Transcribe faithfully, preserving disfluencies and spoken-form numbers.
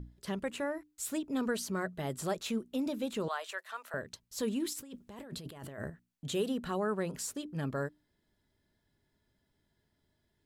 Temperature? Sleep Number smart beds let you individualize your comfort so you sleep better together. J D Power ranks Sleep Number